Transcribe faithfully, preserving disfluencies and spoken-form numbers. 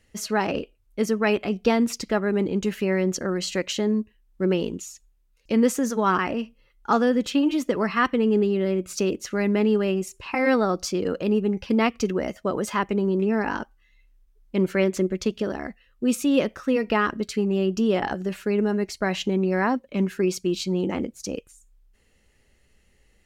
This right is a right against government interference or restriction remains. And this is why, although the changes that were happening in the United States were in many ways parallel to and even connected with what was happening in Europe, in France in particular, we see a clear gap between the idea of the freedom of expression in Europe and free speech in the United States.